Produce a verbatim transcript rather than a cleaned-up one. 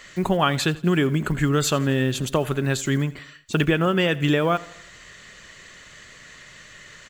en konkurrence. Nu er det jo min computer, som, øh, som står for den her streaming. Så det bliver noget med, at vi laver